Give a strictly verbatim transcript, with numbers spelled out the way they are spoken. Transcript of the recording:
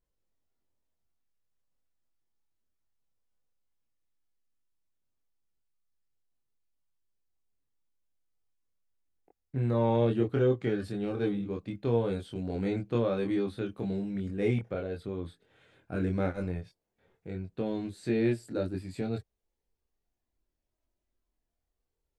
No, yo creo que el señor de Bigotito en su momento ha debido ser como un Milei para esos alemanes. Entonces, las decisiones